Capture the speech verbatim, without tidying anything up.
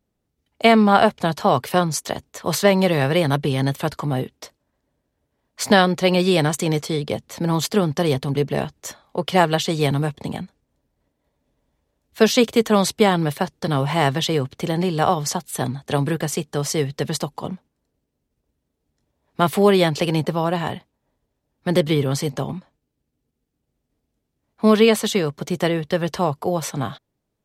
Emma öppnar takfönstret och svänger över ena benet för att komma ut. Snön tränger genast in i tyget, men hon struntar i att hon blir blöt och krävlar sig igenom öppningen. Försiktigt tar hon spjärn med fötterna och häver sig upp till den lilla avsatsen där de brukar sitta och se ut över Stockholm. Man får egentligen inte vara här, men det bryr hon sig inte om. Hon reser sig upp och tittar ut över takåsarna